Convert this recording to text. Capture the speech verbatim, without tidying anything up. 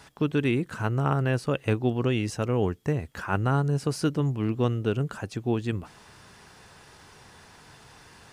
식구들이 가나안에서 애굽으로 이사를 올 때 가나안에서 쓰던 물건들은 가지고 오지 마.